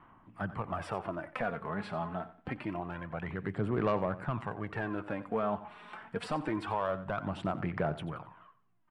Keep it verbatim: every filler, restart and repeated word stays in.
I'd put myself in that category, so I'm not picking on anybody here. Because we love our comfort, we tend to think, well, if something's hard, that must not be God's will.